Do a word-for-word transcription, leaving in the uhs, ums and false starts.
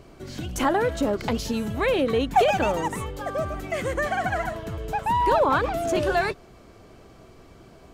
Tell her a joke and she really giggles. Go on, tickle her.